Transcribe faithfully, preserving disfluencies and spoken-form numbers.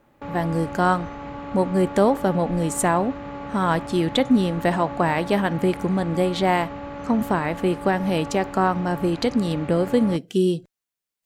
và người con, một người tốt và một người xấu. Họ chịu trách nhiệm về hậu quả do hành vi của mình gây ra, không phải vì quan hệ cha con mà vì trách nhiệm đối với người kia.